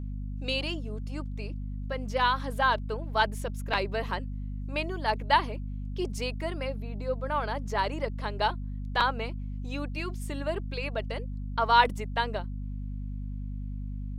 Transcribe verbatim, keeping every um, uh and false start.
ਮੇਰੇ ਯੂਟਿਊਬ 'ਤੇ ਪੰਜਾਹ ਹਜ਼ਾਰ ਤੋਂ ਵੱਧ ਸਬਸਕ੍ਰਾਈਬਰ ਹਨ। ਮੈਨੂੰ ਲੱਗਦਾ ਹੈ ਕੀ ਜੇਕਰ ਮੈਂ ਵੀਡੀਓ ਬਣਾਉਣਾ ਜਾਰੀ ਰੱਖਾਂਗਾ, ਤਾਂ ਮੈਂ "YouTube silver play button" award ਜਿੱਤਾਂਗਾ।